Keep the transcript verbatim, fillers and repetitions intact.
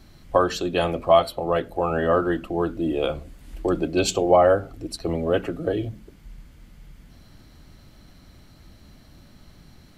partially down the proximal right coronary artery toward the uh, toward the distal wire that's coming retrograde.